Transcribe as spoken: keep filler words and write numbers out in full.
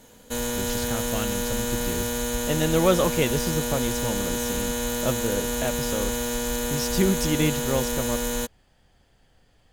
which is kind of fun and something to do. And then there was, okay, this is the funniest moment of the scene, of the episode. These two teenage girls come up